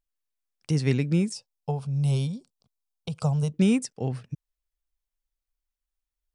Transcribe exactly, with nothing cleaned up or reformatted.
dit wil ik niet. Of nee, ik kan dit niet. Of